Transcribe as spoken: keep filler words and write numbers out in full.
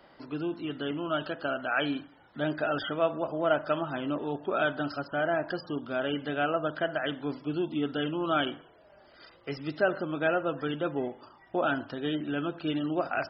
قدود يدينون ككلا دعي دانك الشباب وحورا كما هينو oo ku aadan khasaaraha ka soo gaaray dagaalada ka dhacay Goofgaduud iyo Daynuunay isbitaalka magaalada Baydhabo oo aan tagay lama keenin wax